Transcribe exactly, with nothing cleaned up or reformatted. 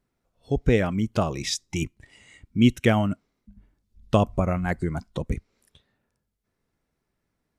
Hopeamitalisti. Mitkä on Tapparan näkymät, Topi?